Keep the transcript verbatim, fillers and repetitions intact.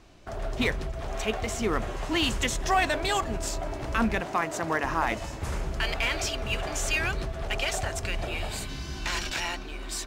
Here, take the serum. Please, destroy the mutants! I'm gonna find somewhere to hide. An anti-mutant serum? I guess that's good news. And bad news.